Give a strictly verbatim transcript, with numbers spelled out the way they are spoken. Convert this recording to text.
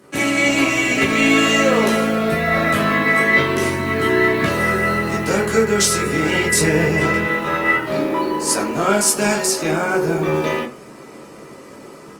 И только дождь и ветер со мной остались рядом.